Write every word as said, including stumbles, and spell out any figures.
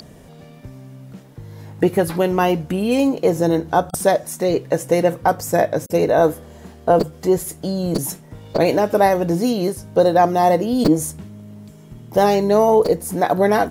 Because when my being is in an upset state, a state of upset, a state of, of dis-ease, right? Not that I have a disease, but I'm not at ease, then I know it's not, we're not